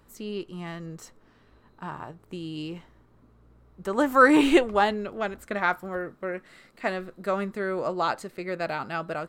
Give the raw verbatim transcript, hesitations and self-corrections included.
and uh, the delivery when when it's going to happen. We're we're kind of going through a lot to figure that out now, but I'll